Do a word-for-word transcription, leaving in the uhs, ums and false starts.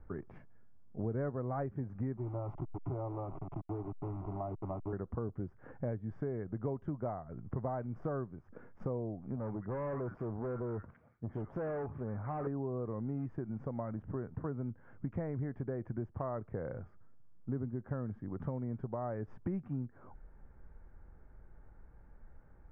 Whatever life is giving us to propel us into greater things in life and our greater purpose, as you said, the go-to God, providing service. So, you know, regardless of whether it's yourself in Hollywood or me sitting in somebody's prison, we came here today to this podcast, Living Good Currency, with Tony and Tobias, speaking